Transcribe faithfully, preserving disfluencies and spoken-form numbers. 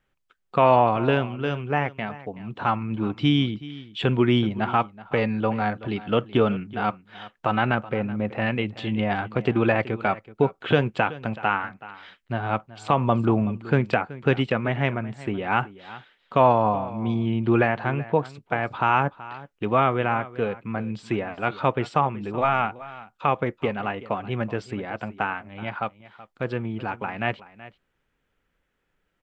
ก็เริ่มเริ่มแรกเนี่ยผมทำอยู่ที่ชลบุรีนะครับเป็นโรงงานผลิตรถยนต์นะครับตอนนั้นนะเป็น maintenance engineer ก็จะดูแลเกี่ยวกับพวกเครื่องจักรต่างๆนะครับซ่อมบำรุงเครื่องจักรเพื่อที่จะไม่ให้มันเสียก็มีดูแลทั้งพวก spare part หรือว่าเวลาเกิดมันเสียแล้วเข้าไปซ่อมหรือว่าเข้าไปเปลี่ยนอะไรก่อนที่มันจะเสียต่างๆอย่างเงี้ยครับก็จะมีหลากหลายหน้าที่